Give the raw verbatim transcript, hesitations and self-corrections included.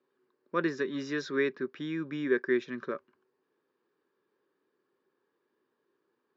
What IS The easiest Way to P U B Recreation Club